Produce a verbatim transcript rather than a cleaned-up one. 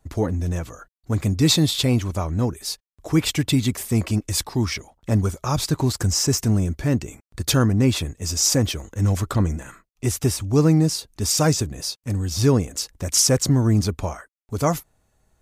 important than ever. When conditions change without notice, quick strategic thinking is crucial. And with obstacles consistently impending, determination is essential in overcoming them. It's this willingness, decisiveness, and resilience that sets Marines apart. With our